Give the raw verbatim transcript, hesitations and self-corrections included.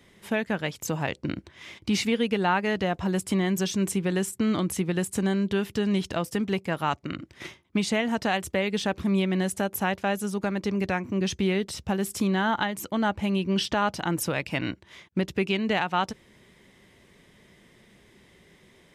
Völkerrecht zu halten. Die schwierige Lage der palästinensischen Zivilisten und Zivilistinnen dürfte nicht aus dem Blick geraten. Michel hatte als belgischer Premierminister zeitweise sogar mit dem Gedanken gespielt, Palästina als unabhängigen Staat anzuerkennen. Mit Beginn der erwarteten